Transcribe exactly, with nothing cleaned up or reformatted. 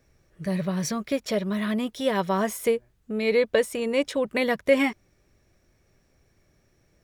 दरवाज़ों के चरमराने की आवाज़ से मेरे पसीने छूटने लगते हैं।